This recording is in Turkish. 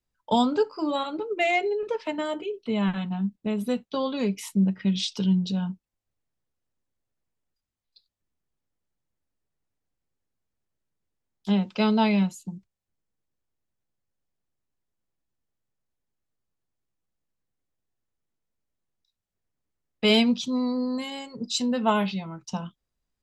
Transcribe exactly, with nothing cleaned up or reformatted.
Onda kullandım. Beğendim de fena değildi yani. Lezzetli oluyor ikisini de karıştırınca. Evet, gönder gelsin. Benimkinin içinde var yumurta.